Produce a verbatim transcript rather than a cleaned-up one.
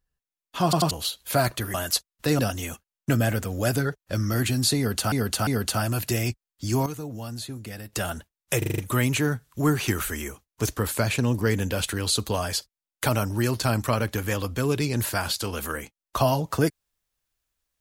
Hospitals, factory plants, they all on you. No matter the weather, emergency, or time, or time, or time of day, you're the ones who get it done. At Grainger, we're here for you with professional-grade industrial supplies. Count on real-time product availability and fast delivery. Call, click.